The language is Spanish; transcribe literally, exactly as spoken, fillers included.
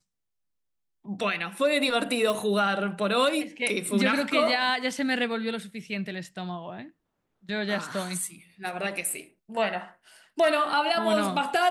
Bueno, fue divertido jugar por Es hoy, que que fue un yo creo que asco. ya, ya se me revolvió lo suficiente el estómago, ¿eh? Yo ya Ah, estoy. sí, la verdad que sí. Bueno, bueno, hablamos Bueno, más tarde